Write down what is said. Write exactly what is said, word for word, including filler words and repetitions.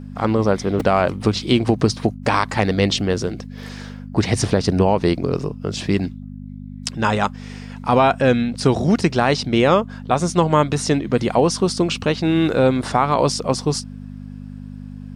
anderes, als wenn du da wirklich irgendwo bist, wo gar keine Menschen mehr sind. Gut, hättest du vielleicht in Norwegen oder so, in Schweden. Naja, aber ähm, zur Route gleich mehr. Lass uns noch mal ein bisschen über die Ausrüstung sprechen. Ähm, Fahrerausrüstung.